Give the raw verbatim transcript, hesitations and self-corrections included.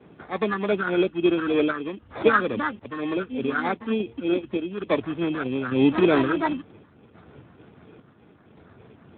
അപ്പൊ നമ്മുടെ ചാനലിലെ പുതിയൊരു എല്ലാവർക്കും സ്വാഗതം. അപ്പൊ നമ്മള് രാത്രി ഒരു ചെറിയൊരു പർച്ചേസിന് വേണ്ടി ഇറങ്ങിയതാണ്. ഊട്ടിയിലാണത്.